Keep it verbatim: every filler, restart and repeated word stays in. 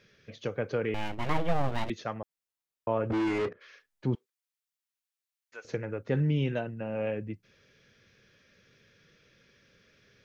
ex giocatori della Juve, diciamo un po' di tutte le azioni date al Milan, di